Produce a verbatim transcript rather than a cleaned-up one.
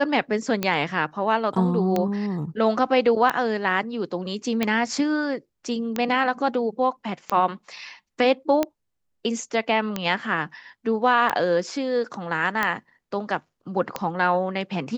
Map เป็นส่วนใหญ่ค่ะเพราะว่าเราอ๋อต้องดูลงเข้าไปดูว่าเออร้านอยู่ตรงนี้จริงไหมนะชื่อจริงไหมนะแล้วก็ดูพวกแพลตฟอร์ม Facebook Instagram อย่างเงี้ยค่ะดูว่าเออชื่อของร้านอ่ะตรงกับบทของเราในแผนที่